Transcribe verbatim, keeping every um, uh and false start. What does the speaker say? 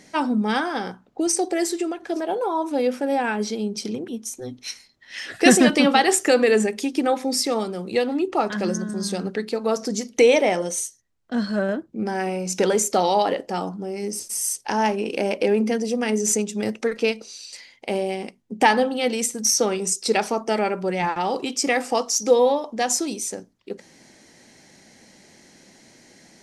arrumar custa o preço de uma câmera nova. E eu falei, ah, gente, limites, né? Porque assim, eu tenho várias câmeras aqui que não funcionam. E eu não me importo que elas não funcionam, Ah, porque eu gosto de ter elas. aham. Mas pela história e tal. Mas, ai, é, eu entendo demais esse sentimento, porque é, tá na minha lista de sonhos tirar foto da aurora boreal e tirar fotos do da Suíça. Eu